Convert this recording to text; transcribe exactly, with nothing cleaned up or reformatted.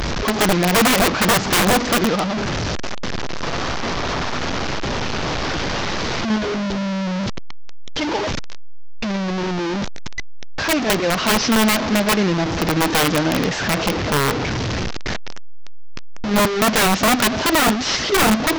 どこに流れるのかなと思ったりは。結構、うん、海外では廃止の流れになってるみたいじゃないですか、結構。また、なんか多分、式が起こっ